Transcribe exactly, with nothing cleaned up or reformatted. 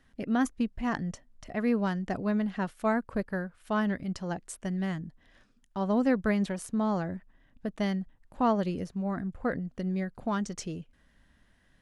It must be patent to everyone that women have far quicker, finer intellects than men, although their brains are smaller, but then quality is more important than mere quantity.